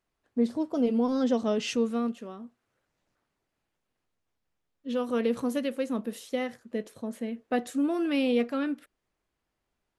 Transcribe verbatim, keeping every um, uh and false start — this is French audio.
Mais je trouve qu'on est moins, genre, euh, chauvin, tu vois. Genre, euh, les Français, des fois, ils sont un peu fiers d'être français. Pas tout le monde, mais il y a quand même...